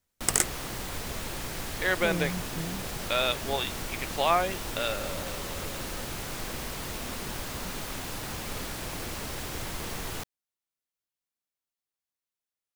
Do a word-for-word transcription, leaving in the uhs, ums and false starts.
Airbending. Mm-hmm. Uh, well, you can fly. Uh,